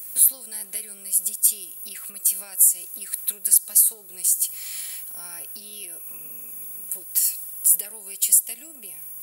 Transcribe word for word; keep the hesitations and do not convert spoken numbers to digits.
Безусловно, одаренность детей, их мотивация, их трудоспособность и вот здоровое честолюбие